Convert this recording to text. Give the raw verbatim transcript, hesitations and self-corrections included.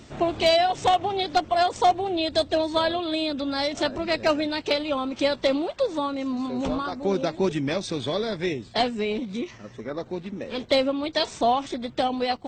Porque eu sou bonita, eu sou bonita, eu tenho os olhos lindos, né? Isso é porque que eu vi naquele homem, que eu tenho muitos homens. Da cor, da cor de mel, seus olhos é verde? É verde. Ah, tu quer da cor de mel. Ele teve muita sorte de ter uma mulher com